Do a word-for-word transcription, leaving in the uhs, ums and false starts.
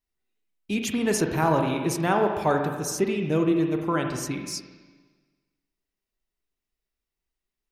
Each municipality is now a part of the city noted in the parentheses.